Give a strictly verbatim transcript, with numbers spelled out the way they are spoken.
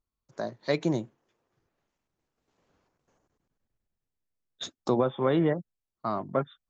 है, है कि नहीं? तो बस वही है। हाँ बस